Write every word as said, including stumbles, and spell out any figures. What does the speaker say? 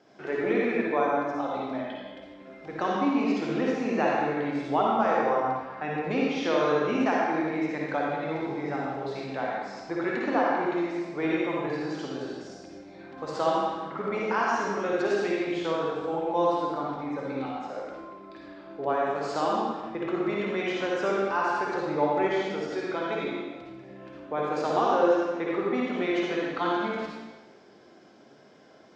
Regulatory requirements are being met. The company needs to list these activities one by one and make sure that these activities can continue in these unforeseen times. The critical activities vary from business to business. For some, it could be as simple as just making sure that the phone calls to the companies are being answered. While for some, it could be to make sure that certain aspects of the operations are still continuing. While for some others, it could be to make sure that it continues